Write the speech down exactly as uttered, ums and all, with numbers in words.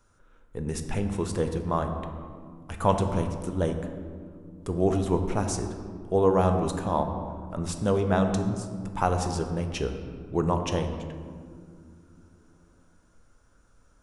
In this painful state of mind, I contemplated the lake. The waters were placid, all around was calm, and the snowy mountains, the palaces of nature, were not changed.